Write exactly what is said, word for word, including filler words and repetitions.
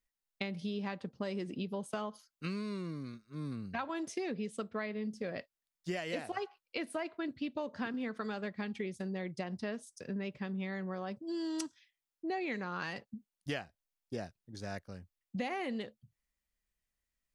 and he had to play his evil self. Mm, mm. That one too. He slipped right into it. Yeah, yeah. It's like it's like when people come here from other countries and they're dentists and they come here and we're like, mm, no, you're not. Yeah, yeah, exactly. Then